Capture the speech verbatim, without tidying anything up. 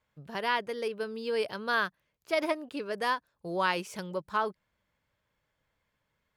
ꯚꯥꯔꯥꯗ ꯂꯩꯕ ꯃꯤꯑꯣꯏ ꯑꯃ ꯆꯠꯍꯟꯈꯤꯕꯗ ꯋꯥꯏ ꯁꯪꯕ ꯐꯥꯎꯈꯤ꯫